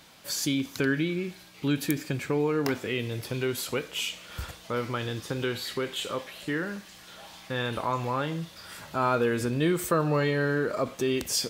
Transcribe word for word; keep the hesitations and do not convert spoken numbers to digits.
C thirty Bluetooth controller with a Nintendo Switch. I have my Nintendo Switch up here and online. Uh, there's a new firmware update